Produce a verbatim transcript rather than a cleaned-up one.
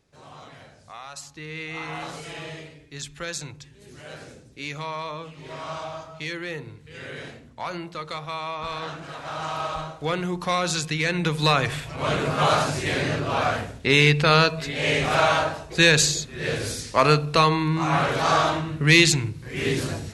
Asti, Asti is present. Is present. Iha, Iha herein. Herein. Antakaha, Antakaha one who causes the end of life. One who causes the end of life. Etat, Etat this. This. Ardam, Ardam reason. Reason.